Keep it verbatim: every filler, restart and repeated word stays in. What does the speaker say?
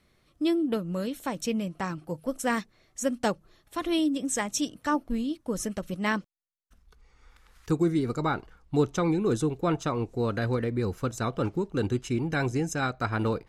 Nhưng đổi mới phải trên nền tảng của quốc gia, dân tộc, phát huy những giá trị cao quý của dân tộc Việt Nam. Thưa quý vị và các bạn, một trong những nội dung quan trọng của Đại hội đại biểu Phật giáo toàn quốc lần thứ chín đang diễn ra tại Hà Nội